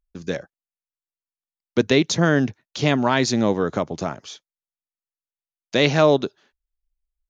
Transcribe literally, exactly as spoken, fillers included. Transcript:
there. But they turned Cam Rising over a couple times. They held